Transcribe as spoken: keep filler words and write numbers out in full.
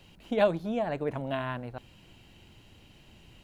เที่ยวเหี้ยอะไรกูไปทำงานไอ้สัส